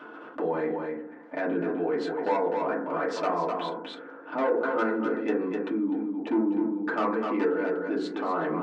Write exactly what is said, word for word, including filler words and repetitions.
Boy, added a voice qualified by sobs, how kind of him to, to come here at this time.